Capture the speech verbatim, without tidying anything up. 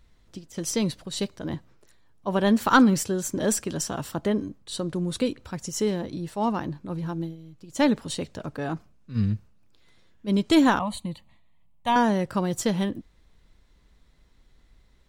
digitaliseringsprojekterne, og hvordan forandringsledelsen adskiller sig fra den, som du måske praktiserer i forvejen, når vi har med digitale projekter at gøre. Mm. Men i det her afsnit, der kommer jeg til at have